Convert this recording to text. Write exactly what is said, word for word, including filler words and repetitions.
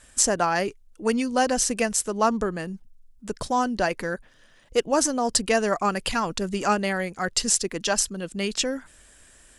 said I, "when you led us against the lumberman, the Klondiker, it wasn't altogether on account of the unerring artistic adjustment of nature?"